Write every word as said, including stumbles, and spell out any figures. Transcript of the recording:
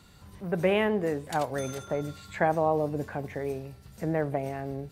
The band is outrageous. They just travel all over the country in their van.